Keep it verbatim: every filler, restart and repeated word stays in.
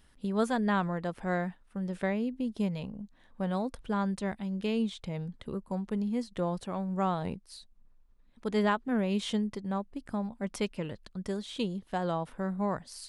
He was enamored of her from the very beginning, when old Planter engaged him to accompany his daughter on rides. But his admiration did not become articulate until she fell off her horse.